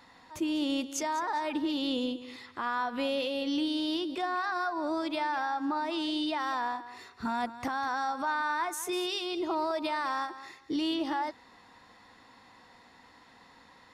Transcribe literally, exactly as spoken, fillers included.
थी चढ़ी आवेली गौरा मैया हथवा सिन्होरा लिहत।